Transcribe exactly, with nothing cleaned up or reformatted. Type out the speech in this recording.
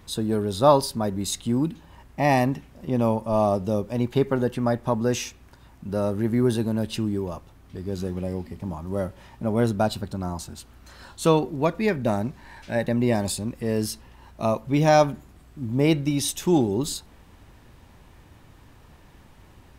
So your results might be skewed, and you know uh, the any paper that you might publish, the reviewers are going to chew you up because they were like, okay, come on, where you know where's the batch effect analysis? So what we have done at M D Anderson is uh, we have made these tools